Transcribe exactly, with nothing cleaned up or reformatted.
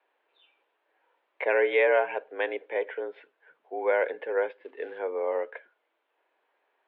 Carriera had many patrons who were interested in her work.